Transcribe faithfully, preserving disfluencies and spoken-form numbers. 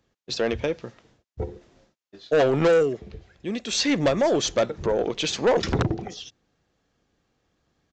Is there any paper? Oh no! You need to save my mousepad, bro. Just run.